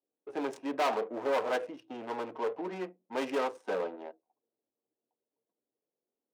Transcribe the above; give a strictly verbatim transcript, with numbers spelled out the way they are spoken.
цими слідами у географічній номенклатурі межі розселення.